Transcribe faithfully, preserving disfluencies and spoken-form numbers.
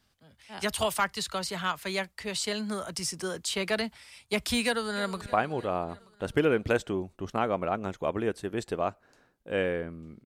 Ja. Jeg tror faktisk også, jeg har, for jeg kører sjældent ned og decideret tjekker det. Jeg kigger, du ved, når man... Spejmo, der, der spiller den plads, du, du snakker om, at Anker han skulle appellere til, hvis det var. Øh,